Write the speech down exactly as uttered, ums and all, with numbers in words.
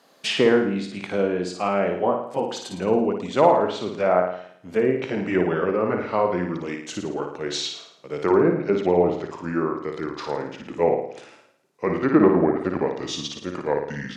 share these because I want folks to know what these are so that they can be aware of them and how they relate to the workplace that they're in, as well as the career that they're trying to develop. And I think another way to think about this is to think about these